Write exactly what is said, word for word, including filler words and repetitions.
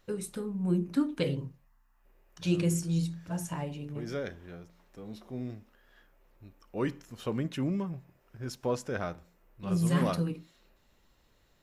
Eu estou muito bem, diga-se de passagem, né? Pois é, já estamos com oito, somente uma resposta errada. Mas vamos lá. Exato.